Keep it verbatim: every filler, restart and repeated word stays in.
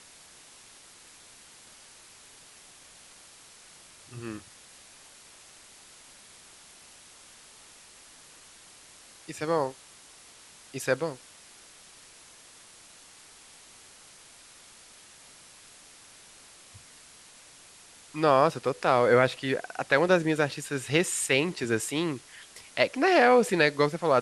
Uhum. Isso é bom. Isso é bom. Nossa, total. Eu acho que até uma das minhas artistas recentes, assim, é que na real, assim, né, igual você falou,